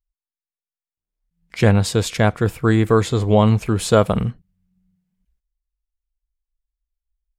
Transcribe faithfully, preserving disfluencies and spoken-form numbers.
Genesis chapter three verses one through seven.